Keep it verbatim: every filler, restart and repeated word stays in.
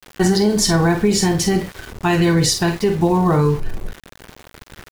Presidents are represented by their respective borough